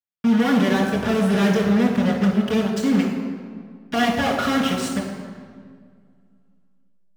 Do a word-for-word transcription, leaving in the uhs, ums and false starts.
You wondered, I suppose, that I didn't look at it when you gave it to me. But I felt conscious that